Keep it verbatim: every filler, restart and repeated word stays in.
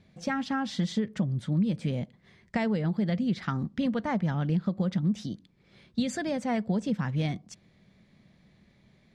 加沙实施种族灭绝。该委员会的立场并不代表联合国整体。以色列在国际法院